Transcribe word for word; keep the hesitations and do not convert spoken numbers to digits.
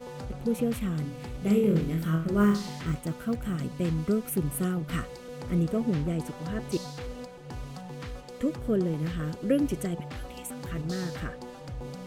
ผู้เชี่ยวชาญได้เลยนะคะเพราะว่าอาจจะเข้าข่ายเป็นโรคซึมเศร้าค่ะอันนี้ก็ห่วงใยสุขภาพจิตทุกคนเลยนะคะเรื่องจิตใจเป็นเรื่องที่สำคัญมากค่ะ